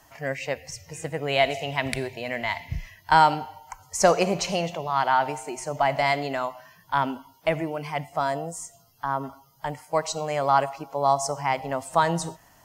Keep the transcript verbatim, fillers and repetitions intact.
entrepreneurship, specifically anything having to do with the internet. Um, so it had changed a lot, obviously. So by then, you know, um, everyone had funds. Um, unfortunately, a lot of people also had, you know, funds